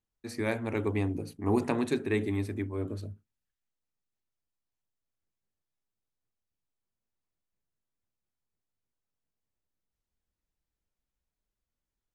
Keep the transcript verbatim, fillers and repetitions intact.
¿Qué ciudades me recomiendas? Me gusta mucho el trekking y ese tipo de cosas.